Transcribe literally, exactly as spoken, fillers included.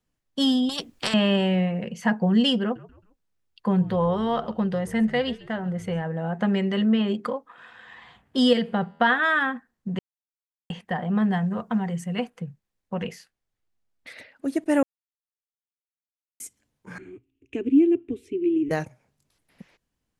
y eh, sacó un libro con todo, con toda esa entrevista donde se hablaba también del médico y el papá está demandando a María Celeste por eso. Oye, pero cabría la posibilidad